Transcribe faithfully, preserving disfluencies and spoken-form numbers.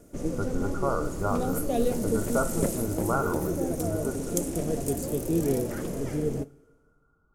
such as a car or yacht. If acceptance is laterally, resistance.